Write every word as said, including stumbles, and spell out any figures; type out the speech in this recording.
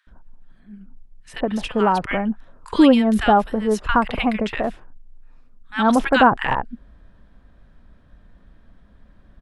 said Mister Losberne, cooling himself with his pocket handkerchief. I almost forgot that.